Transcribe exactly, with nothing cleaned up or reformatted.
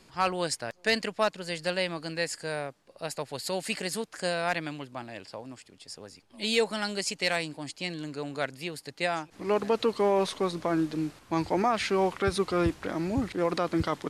halul ăsta. Pentru patruzeci de lei mă gândesc că ăsta a fost. Sau fi crezut că are mai mulți bani la el sau nu știu ce să vă zic. Eu când l-am găsit era inconștient, lângă un gard viu, stătea. L-au bătut că au scos banii din bancomat și au crezut că e prea mult, i-au dat în capul